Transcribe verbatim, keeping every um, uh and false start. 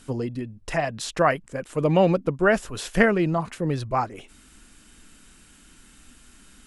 Fully did Tad strike that for the moment the breath was fairly knocked from his body.